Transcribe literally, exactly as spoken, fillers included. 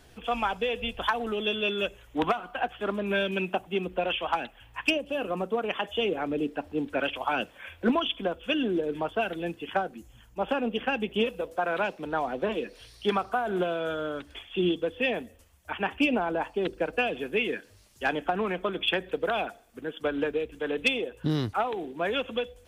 فما عبادي تحولوا لل وضغط اكثر من من تقديم الترشحات، حكايه فارغه ما توري حتى شيء عمليه تقديم الترشحات. المشكله في المسار الانتخابي، مسار انتخابي كي يبدا بقرارات من النوع هذايا كما قال سي بسام، احنا حكينا على حكايه كرتاج هذيا، يعني قانون يقول لك شهاده براء بالنسبه للاداءات البلديه او ما يثبت